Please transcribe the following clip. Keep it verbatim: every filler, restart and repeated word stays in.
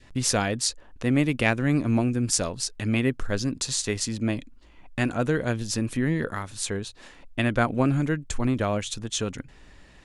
Besides, they made a gathering among themselves, and made a present to Stacy's mate, and other of his inferior officers, and about one hundred twenty dollars to the children.